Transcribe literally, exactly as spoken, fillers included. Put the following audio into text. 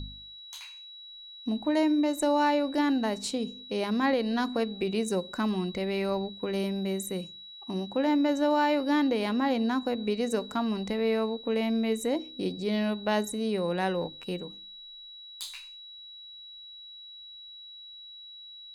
Mukulembeze wa Uganda ki eyamala ennaku ebbiri zokka mu ntebe y'obukulembeze? Omukulembeze wa Uganda eyamala ennaku ebbiri zokka mu ntebe y'obukulembeze ye General Bazilio Olalo Okello.